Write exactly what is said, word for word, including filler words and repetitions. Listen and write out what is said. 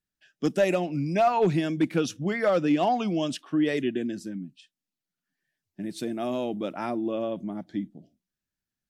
but they don't know him because we are the only ones created in his image. And he's saying, oh, but I love my people.